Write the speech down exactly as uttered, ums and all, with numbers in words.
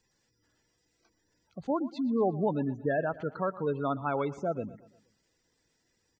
A forty-two-year-old woman is dead after a car collision on Highway seven.